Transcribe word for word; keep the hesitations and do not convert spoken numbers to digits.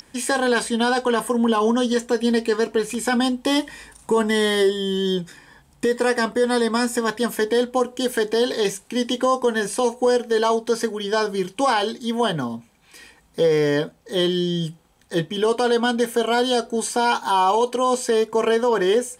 noticia relacionada con la Fórmula uno, y esta tiene que ver precisamente con el tetracampeón alemán Sebastián Vettel, porque Vettel es crítico con el software de la autoseguridad virtual. Y bueno, eh, el, el piloto alemán de Ferrari acusa a otros eh, corredores